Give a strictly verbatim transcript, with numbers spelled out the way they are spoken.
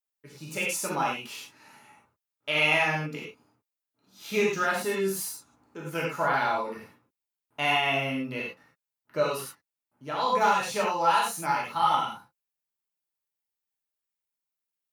he takes the mic, and he addresses the crowd, and goes, "Y'all got a show last night, huh?"